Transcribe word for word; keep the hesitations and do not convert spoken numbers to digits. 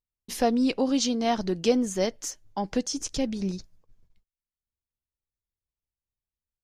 Une famille originaire de Genzet, en Petite Kabylie.